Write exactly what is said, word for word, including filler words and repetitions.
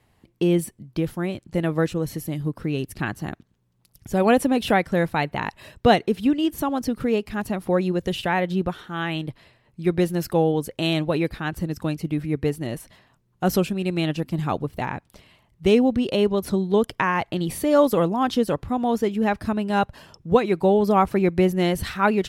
is different than a virtual assistant who creates content. So I wanted to make sure I clarified that. But if you need someone to create content for you with the strategy behind your business goals and what your content is going to do for your business, a social media manager can help with that. They will be able to look at any sales or launches or promos that you have coming up, what your goals are for your business, how you're